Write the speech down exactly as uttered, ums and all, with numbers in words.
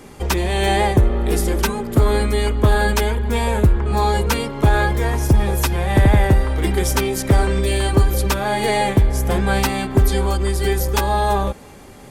Если вдруг твой мир померкнет, мой миг погаснет свет. Прикоснись ко мне, будь моей, стань моей путеводной звездой.